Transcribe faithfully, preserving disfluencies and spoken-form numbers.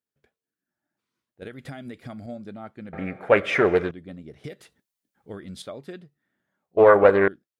That every time they come home, they're not going to be quite sure whether they're going to get hit or insulted, or whether